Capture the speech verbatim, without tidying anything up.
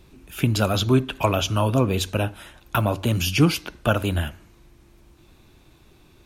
fins a les vuit o les nou del vespre amb el temps just per dinar.